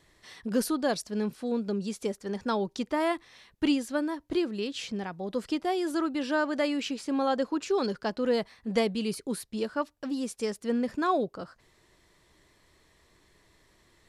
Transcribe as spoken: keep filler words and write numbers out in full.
Государственным фондом естественных наук Китая призвано привлечь на работу в Китае из-за рубежа выдающихся молодых ученых, которые добились успехов в естественных науках.